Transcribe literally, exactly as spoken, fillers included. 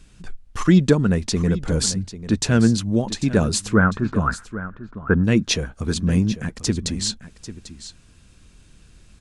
Predominating in a person determines what he does throughout his life, the nature of his main activities.